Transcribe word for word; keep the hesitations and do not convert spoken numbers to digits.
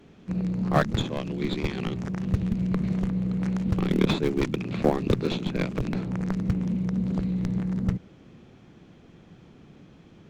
Arkansas, Louisiana. I guess they, we've been informed that this has happened.